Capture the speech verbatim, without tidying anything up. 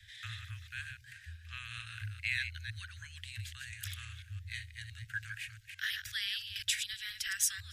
Uh, uh, and what role do you play uh, in, in the production? I play Katrina Van Tassel,